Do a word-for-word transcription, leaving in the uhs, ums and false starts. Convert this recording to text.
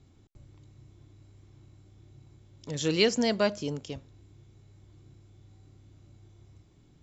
железные ботинки